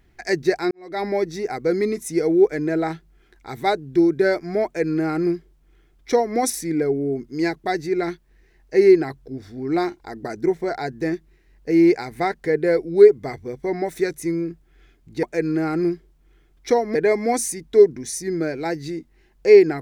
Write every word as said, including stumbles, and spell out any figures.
edze aŋlɔgamɔ dzi abe miniti ewo ene la, àva do ɖe mɔ enea nu. Tsɔ mɔ si le wò mia kpa dzi la, eye nàku ʋu la agbadroƒe ade, eye àva ke ɖe Woebaʋe ƒe mɔfiati ŋu. Dze enea nu. Tsɔ ɖe mɔ si to ɖusime la dzi, eye